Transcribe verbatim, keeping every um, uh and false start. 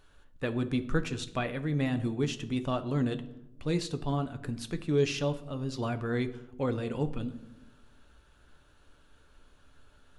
that would be purchased by every man who wished to be thought learned, placed upon a conspicuous shelf of his library, or laid open,